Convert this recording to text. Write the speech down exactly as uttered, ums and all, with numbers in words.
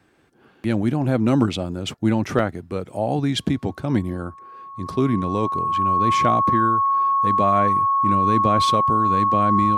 Again, we don't have numbers on this. We don't track it. But all these people coming here, including the locals, you know, they shop here. They buy, you know, they buy supper. They buy meals.